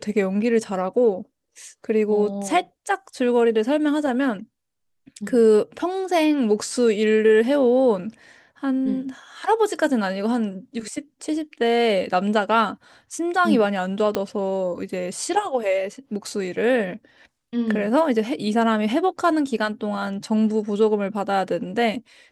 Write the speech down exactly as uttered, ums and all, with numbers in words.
되게 연기를 잘하고, 그리고 어, 살짝 줄거리를 설명하자면, 음, 그 평생 목수 일을 해온 한 음, 할아버지까지는 아니고 한 육십, 칠십 대 남자가 심장이 음, 많이 안 좋아져서 이제 쉬라고 해, 시- 목수 일을. 음, 그래서 이제 해- 이 사람이 회복하는 기간 동안 정부 보조금을 받아야 되는데